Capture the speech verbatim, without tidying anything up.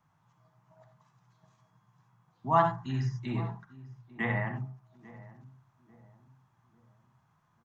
What is it, then?